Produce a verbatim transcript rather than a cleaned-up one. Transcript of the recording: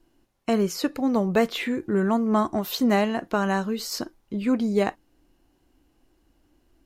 Elle est cependant battue le lendemain en finale par la Russe Yuliya.